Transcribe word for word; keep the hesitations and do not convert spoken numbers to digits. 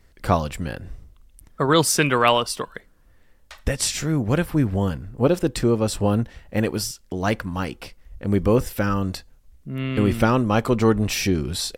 college men. A real Cinderella story. That's true. What if we won? What if the two of us won and it was like Mike and we both found mm. and we found Michael Jordan's shoes